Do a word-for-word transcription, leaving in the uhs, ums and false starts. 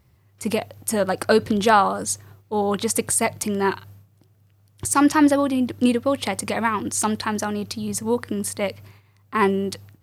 to get to like open jars, or just accepting that sometimes I will need a wheelchair to get around. Sometimes I'll need to use a walking stick, and